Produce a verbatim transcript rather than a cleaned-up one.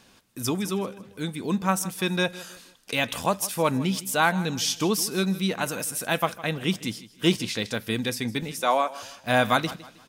sowieso irgendwie unpassend finde. Er trotzt vor nichtssagendem Stuss irgendwie. Also es ist einfach ein richtig, richtig schlechter Film. Deswegen bin ich sauer, äh, weil ich